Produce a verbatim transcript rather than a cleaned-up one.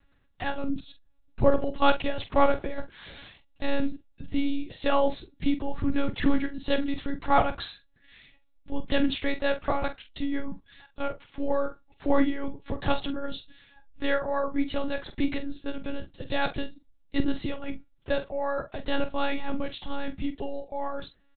Adam's portable podcast product there. And the sales people who know two hundred seventy-three products will demonstrate that product to you, uh, for for you, for customers. There are RetailNext beacons that have been adapted in the ceiling that are identifying how much time people are